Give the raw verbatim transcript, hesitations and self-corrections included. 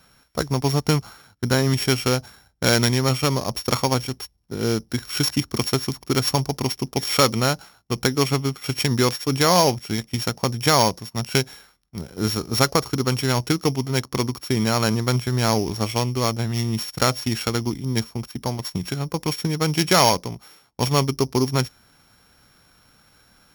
Tak, no poza tym wydaje mi się, że no nie możemy abstrahować od tych wszystkich procesów, które są po prostu potrzebne do tego, żeby przedsiębiorstwo działało, czy jakiś zakład działał. To znaczy zakład, który będzie miał tylko budynek produkcyjny, ale nie będzie miał zarządu, administracji i szeregu innych funkcji pomocniczych, on po prostu nie będzie działał. To można by to porównać